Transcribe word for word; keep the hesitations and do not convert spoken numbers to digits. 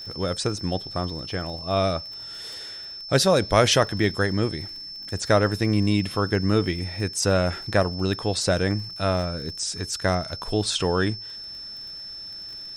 I've said this multiple times on the channel. Uh, I just felt like BioShock could be a great movie. It's got everything you need for a good movie. It's uh, got a really cool setting. Uh, it's it's got a cool story.